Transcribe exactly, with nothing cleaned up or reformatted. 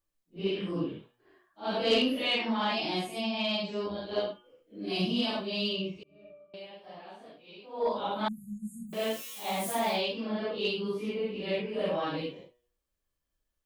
बिल्कुल। अ, कई फ्रेंड हमारे ऐसे हैं जो मतलब नहीं अपनी वगैरह करा सके तो अपना ऐसा है कि मतलब एक-दूसरे के टिकट भी करवा लेते हैं।